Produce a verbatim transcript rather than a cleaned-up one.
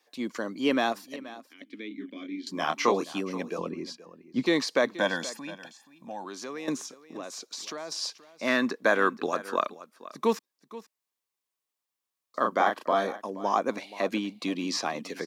you from E M F, E M F activate your body's natural, natural healing natural abilities. abilities. You can expect, you can better, expect sleep, better sleep, more resilience, resilience less stress, and better and blood, better flow. blood flow. The goals are backed by a lot of heavy-duty scientific